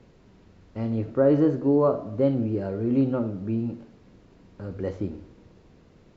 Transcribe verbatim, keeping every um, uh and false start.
and if prices go up then we are really not being a blessing